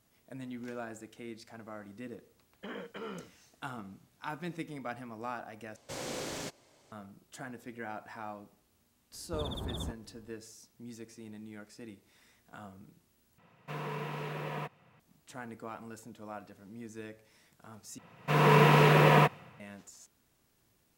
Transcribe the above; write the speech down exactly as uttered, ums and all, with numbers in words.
and then you realize that Cage kind of already did it. um, I've been thinking about him a lot, I guess, um, trying to figure out how Soul fits into this music scene in New York City. Um, trying to go out and listen to a lot of different music, um, see dance,